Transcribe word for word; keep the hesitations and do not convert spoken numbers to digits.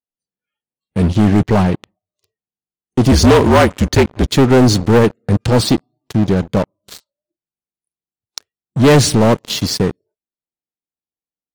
And he replied, "It is not right to take the children's bread and toss it to their dogs." "Yes, Lord," she said.